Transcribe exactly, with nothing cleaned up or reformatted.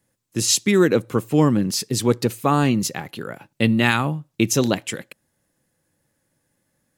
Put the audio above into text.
The spirit of performance is what defines Acura, and now it's electric.